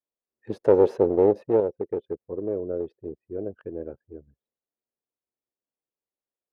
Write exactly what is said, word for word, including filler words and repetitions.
Esta descendencia hace que se forme una distinción en generaciones.